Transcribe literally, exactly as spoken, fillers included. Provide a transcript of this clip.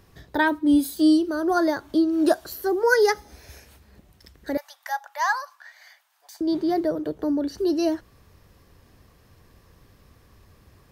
transmisi manual yang injak semua ya. Ada tiga pedal. Di sini dia ada untuk tombol, di sini aja ya.